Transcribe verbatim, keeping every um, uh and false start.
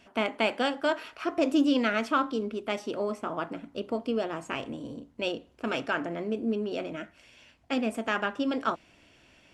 แต่แต่ก็ก็ถ้าเป็นจริงๆนะชอบกินพิตาชิโอซอสนะไอ้พวกที่เวลาใส่ในในสมัยก่อนตอนนั้นมันมันมีอะไรนะไอ้ในสตาร์บัคที่มันออก